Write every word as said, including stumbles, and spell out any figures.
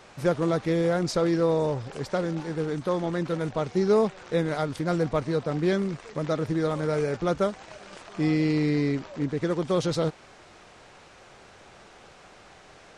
Con la que han sabido estar en, en todo momento en el partido, en, al final del partido también, cuando han recibido la medalla de plata, y, y me quedo con todos esas